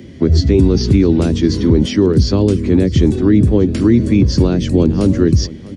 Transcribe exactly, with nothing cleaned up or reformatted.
with stainless steel latches to ensure a solid connection. three point three feet slash one hundreds.